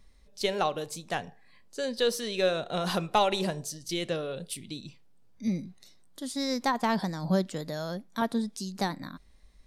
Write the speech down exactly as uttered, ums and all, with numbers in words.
监牢的鸡蛋，这就是一个呃很暴力很直接的举例。嗯，就是大家可能会觉得啊，就是鸡蛋啊，